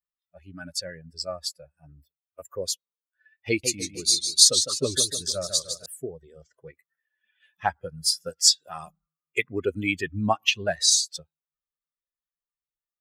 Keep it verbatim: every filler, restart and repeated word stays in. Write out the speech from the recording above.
a humanitarian disaster. And of course, Haiti, Haiti was, was so, so close to disaster before the earthquake happened that uh, it would have needed much less to